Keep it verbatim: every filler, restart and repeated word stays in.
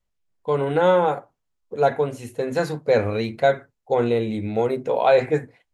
con una, la consistencia súper rica con el limón y todo. Ay, es que